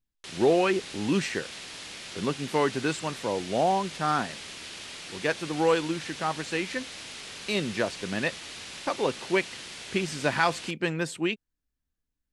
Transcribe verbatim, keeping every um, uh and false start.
Roy Lucier. Been looking forward to this one for a long time. We'll get to the Roy Lucier conversation in just a minute. A couple of quick pieces of housekeeping this week.